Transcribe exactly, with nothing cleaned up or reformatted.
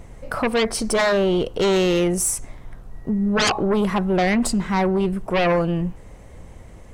Cover today is what we have learned and how we've grown